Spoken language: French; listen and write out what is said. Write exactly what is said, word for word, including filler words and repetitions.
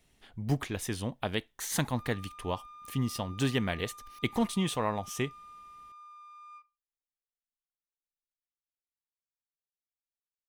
bouclent la saison avec cinquante-quatre victoires, finissant deuxième à l'Est, et continuent sur leur lancée